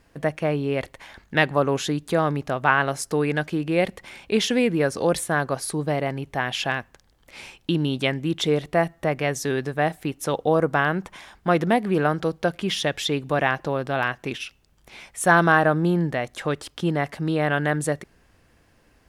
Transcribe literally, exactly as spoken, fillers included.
érdekeiért, megvalósítja, amit a választóinak ígért, és védi az országa szuverenitását. Imígyen dicsérte, tegeződve Fico Orbánt, majd megvillantotta kisebbségbarát oldalát is. Számára mindegy, hogy kinek milyen a nemzeti